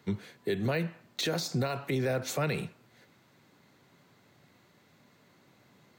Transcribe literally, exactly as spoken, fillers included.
it might just not be that funny.